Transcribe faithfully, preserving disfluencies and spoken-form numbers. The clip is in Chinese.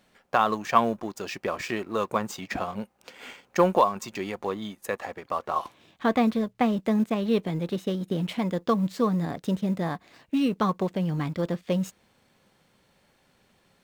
大陆商务部则是表示乐观其成。中广记者叶博弈在台北报道。好，但这拜登在日本的这些一连串的动作呢，今天的日报部分有蛮多的分析。